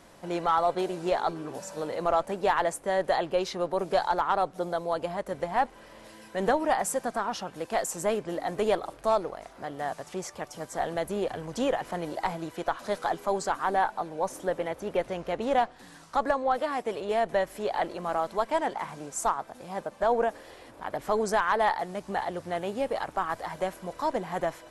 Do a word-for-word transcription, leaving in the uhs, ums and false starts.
مع نظيره الوصل الإماراتي على استاد الجيش ببرج العرب ضمن مواجهات الذهاب من دور الستة عشر لكأس زايد للأندية الأبطال. ويأمل باتريس كارتيرز المدير الفني للأهلي في تحقيق الفوز على الوصل بنتيجة كبيرة قبل مواجهة الإياب في الإمارات. وكان الأهلي صعد لهذا الدور بعد الفوز على النجم اللبناني بأربعة أهداف مقابل هدف